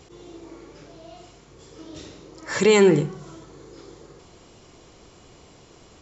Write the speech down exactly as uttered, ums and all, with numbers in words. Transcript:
хренли